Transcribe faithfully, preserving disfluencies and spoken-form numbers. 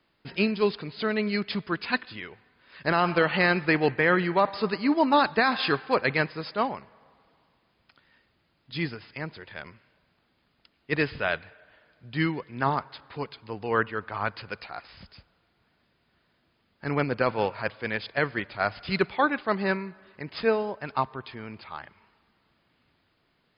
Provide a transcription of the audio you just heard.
angels concerning you to protect you, and on their hands they will bear you up so that you will not dash your foot against a stone." Jesus answered him, "It is said, 'Do not put the Lord your God to the test.'" And when the devil had finished every test, he departed from him until an opportune time.